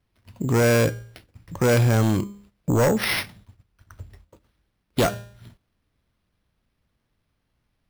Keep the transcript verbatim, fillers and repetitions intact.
Gra Graham Walsh. Yeah.